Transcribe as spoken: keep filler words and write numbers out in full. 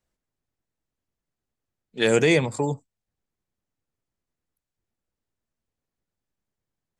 اليهودية المفروض.